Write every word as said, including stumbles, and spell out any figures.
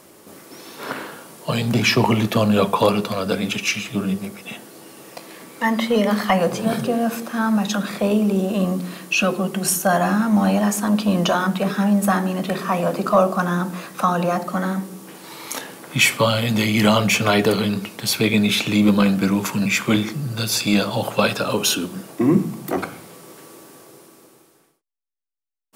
آینده شغلیتان یا کارتان در اینجا چجوری میبینین؟ من توی ایران خیاطی یاد گرفتم و چون خیلی این شغل رو دوست دارم مایل هستم که اینجا هم توی همین زمینه توی خیاطی کار کنم، فعالیت کنم. Ich war in der Iran-Schneiderin, deswegen ich liebe meinen Beruf und ich will das hier auch weiter ausüben. Mhm. Okay.